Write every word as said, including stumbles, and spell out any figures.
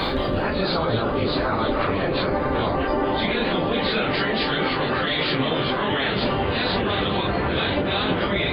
That is how I help you sound like creation. To get a complete set of transcripts from Creation Moments programs, ask about the book, Let God Create.